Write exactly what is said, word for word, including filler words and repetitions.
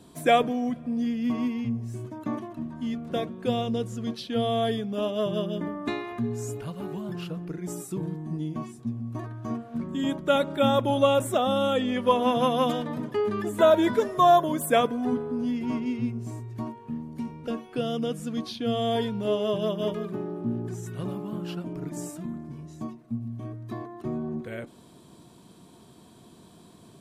Ця мутність і така надзвичайна стала ваша присутність, і така була зайва за вікном уся мутність, і така надзвичайна стала ваша присутність.